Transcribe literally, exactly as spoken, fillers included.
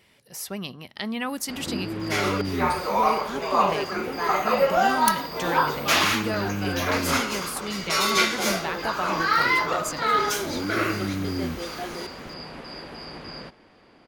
swinging. And you know what's interesting? You can go way up one day, way down during the day. You can go, you know, you know, swing down one hundred and back up one hundred points.